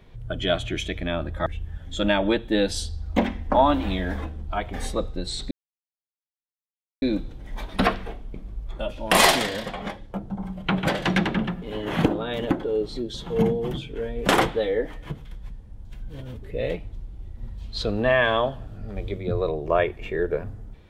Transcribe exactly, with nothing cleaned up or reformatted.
adjuster sticking out of the cartridge. So now with this on here, I can slip this scoop up on here and line up those loose holes right there. Okay, so now I'm going to give you a little light here to